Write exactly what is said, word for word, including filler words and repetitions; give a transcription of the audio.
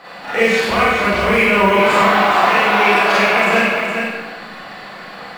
It's much between the rules.